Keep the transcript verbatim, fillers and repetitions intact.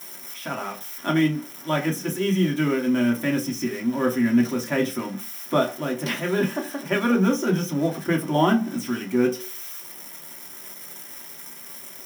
Shut up. I mean, like, it's it's easy to do it in a fantasy setting, or if you're in a Nicolas Cage film. But, like, to have it have it in this and just walk a perfect line, it's really good.